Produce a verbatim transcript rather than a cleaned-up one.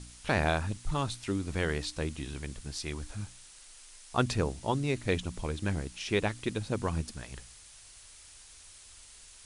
Claire had passed through the various stages of intimacy with her, until, on the occasion of Polly's marriage, she had acted as her bridesmaid.